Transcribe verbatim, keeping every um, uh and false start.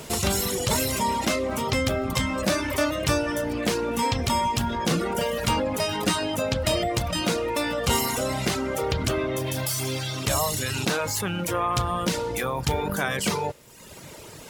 遥远的村庄有湖开出